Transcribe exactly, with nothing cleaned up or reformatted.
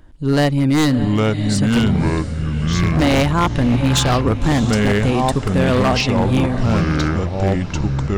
Let him in. Let him in. Mayhappen he shall repent that they took their lodging here.